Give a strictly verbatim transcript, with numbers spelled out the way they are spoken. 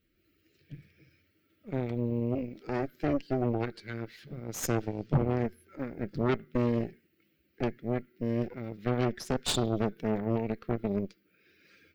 Um, I think you might have uh, several, but I, uh, it would be it would be uh, very exceptional that they are not equivalent.